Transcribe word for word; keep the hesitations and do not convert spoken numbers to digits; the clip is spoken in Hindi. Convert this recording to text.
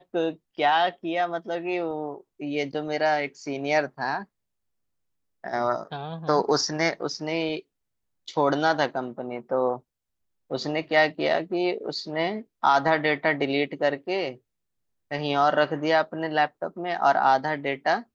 तो क्या किया मतलब कि वो ये जो मेरा एक सीनियर था, अ, हाँ तो हाँ। उसने उसने छोड़ना था कंपनी। तो उसने क्या किया कि उसने आधा डेटा डिलीट करके कहीं और रख दिया अपने लैपटॉप में, और आधा डेटा